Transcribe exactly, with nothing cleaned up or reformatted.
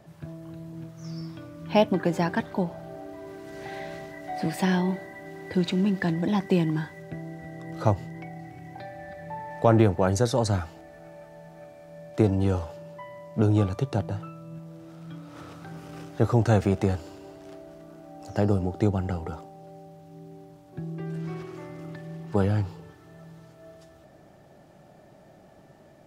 Hét một cái giá cắt cổ. Dù sao thứ chúng mình cần vẫn là tiền mà. Không. Quan điểm của anh rất rõ ràng. Tiền nhiều đương nhiên là thích thật đấy. Nhưng không thể vì tiền thay đổi mục tiêu ban đầu được. Với anh,